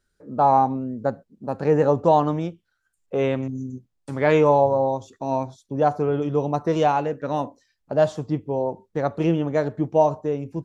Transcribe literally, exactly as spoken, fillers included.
da, da, da trader autonomi e, e magari ho, ho studiato il loro materiale, però adesso tipo per aprirmi magari più porte in futuro